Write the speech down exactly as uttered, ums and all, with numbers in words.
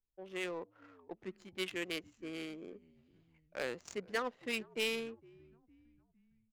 manger au au petit déjeuner. C'est, heu, c'est bien feuilleté